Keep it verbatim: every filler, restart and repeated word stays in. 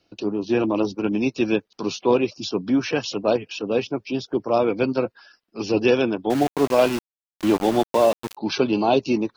oziroma razbremenitve prostorih, ki so bivše, sedaj, sedajšnje občinske uprave, vendar zadeve ne bomo prodali, jo bomo pa poskušali najti nek